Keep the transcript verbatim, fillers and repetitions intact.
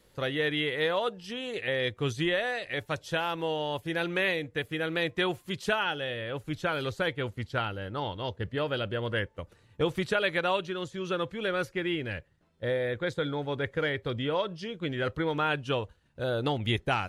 Tra ieri e oggi, e così è, e facciamo finalmente, finalmente, è ufficiale, è ufficiale, lo sai che è ufficiale, no, no, che piove l'abbiamo detto, è ufficiale che da oggi non si usano più le mascherine, eh, questo è il nuovo decreto di oggi, quindi dal primo maggio, eh, non vietato,